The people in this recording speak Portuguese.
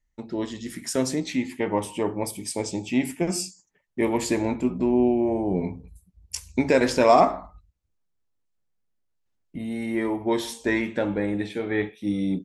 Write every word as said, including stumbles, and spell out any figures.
muito hoje de ficção científica. Eu gosto de algumas ficções científicas. Eu gostei muito do Interestelar. E eu gostei também, deixa eu ver aqui.